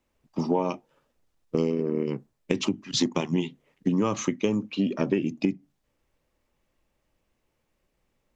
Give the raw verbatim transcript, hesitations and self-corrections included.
pouvoir euh, être plus épanoui. L'Union africaine qui avait été